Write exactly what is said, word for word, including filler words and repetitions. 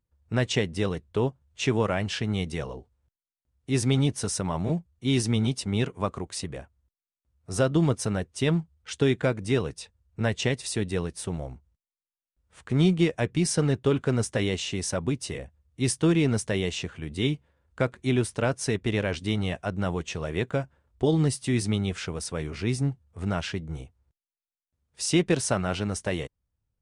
Начать делать то, чего раньше не делал. Измениться самому и изменить мир вокруг себя. Задуматься над тем, что и как делать, начать все делать с умом. В книге описаны только настоящие события, истории настоящих людей, как иллюстрация перерождения одного человека, полностью изменившего свою жизнь в наши дни. Все персонажи настоящие.